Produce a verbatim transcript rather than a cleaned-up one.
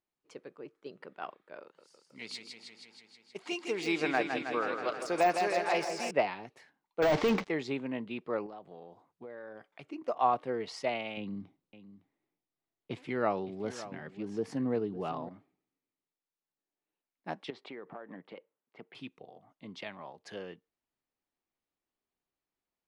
typically think about ghosts. I think there's even a deeper, so that's, I see that, but I think there's even a deeper level where I think the author is saying, if you're a listener, if you listen really well, not just to your partner, to, to people in general, to